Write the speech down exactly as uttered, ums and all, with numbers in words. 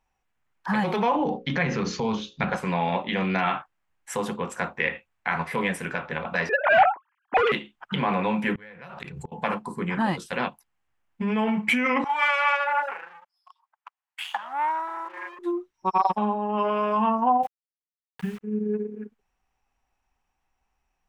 はい。言葉をいかにその装飾、なんかそのいろんな装飾を使ってあの表現するかっていうのが大事。で今のノンピューグエラというこうバロック風に言うとしたら、はい、ノンピューグエラあ